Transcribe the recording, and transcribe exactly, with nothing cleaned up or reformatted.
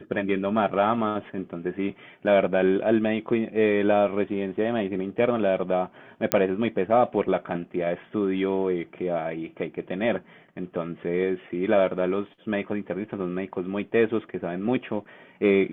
desprendiendo más ramas. Entonces sí, la verdad, el, al médico, eh, la residencia de medicina interna, la verdad, me parece muy pesada por la cantidad de estudio eh, que hay que hay que tener. Entonces sí, la verdad, los médicos internistas son médicos muy tesos, que saben mucho, eh,